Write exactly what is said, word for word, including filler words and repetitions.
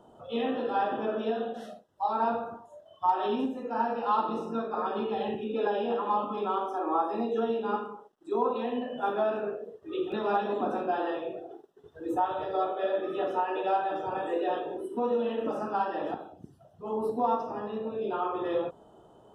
And गायब कर दिया और अब हारीन से कहा कि आप इस कहानी का एंड लिख के लाइए, हम आपको इनाम सरवा देंगे, जो इनाम जो एंड अगर लिखने वाले को पसंद आ जाएगी। तो मिसाल के तौर पे किसी अफसाना निगार ने अफसाना भेजा है, उसको जो एंड पसंद आ जाएगा तो उसको आप समझिए कोई इनाम मिलेगा।